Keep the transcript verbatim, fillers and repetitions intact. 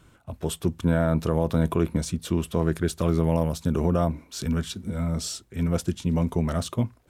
A postupně trvalo to několik měsíců, z toho vykrystalizovala vlastně dohoda s, investi- s investiční bankou Merasco,